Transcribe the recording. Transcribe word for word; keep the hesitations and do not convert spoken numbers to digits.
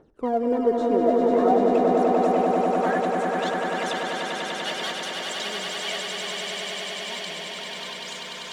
Remember